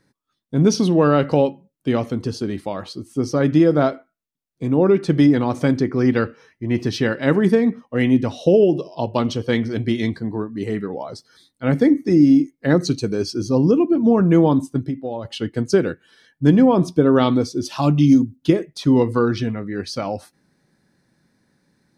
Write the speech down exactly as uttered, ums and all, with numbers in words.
And this is where I call it the authenticity farce. It's this idea that in order to be an authentic leader, you need to share everything, or you need to hold a bunch of things and be incongruent behavior-wise. And I think the answer to this is a little bit more nuanced than people actually consider. The nuanced bit around this is, how do you get to a version of yourself